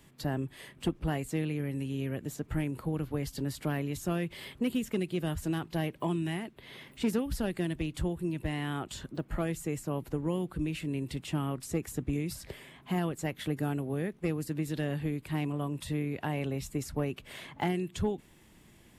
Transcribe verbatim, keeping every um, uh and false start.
Um, took place earlier in the year at the Supreme Court of Western Australia. So Nikki's going to give us an update on that. She's also going to be talking about the process of the Royal Commission into Child Sex Abuse, how it's actually going to work. There was a visitor who came along to A L S this week and talked